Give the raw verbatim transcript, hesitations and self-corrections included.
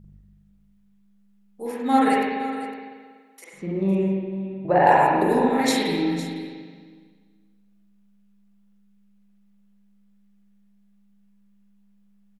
وفي مرة السنين وبقى عندهم عشرين.